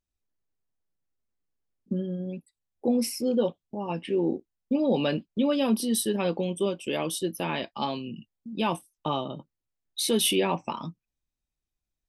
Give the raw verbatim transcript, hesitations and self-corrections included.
嗯，公司的话就因为我们因为药剂师他的工作主要是在嗯药呃社区药房，